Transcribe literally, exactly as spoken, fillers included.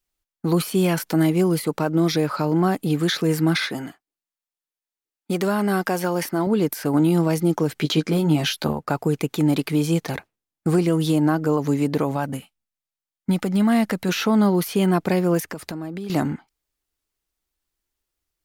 Лусия остановилась у подножия холма и вышла из машины. Едва она оказалась на улице, у нее возникло впечатление, что какой-то кинореквизитор вылил ей на голову ведро воды. Не поднимая капюшона, Лусия направилась к автомобилям